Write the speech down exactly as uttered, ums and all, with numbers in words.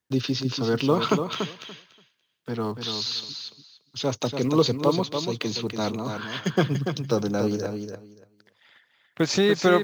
Difícil saberlo, pero, pues, o sea, hasta que no lo sepamos, pues hay que disfrutar, ¿no? De la vida. Pues sí, pero